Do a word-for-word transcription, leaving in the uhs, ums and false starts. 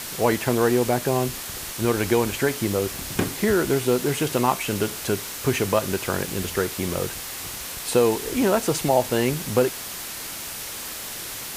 while you turn the radio back on in order to go into straight key mode. Here, there's a there's just an option to, to push a button to turn it into straight key mode. So, you know, that's a small thing, but it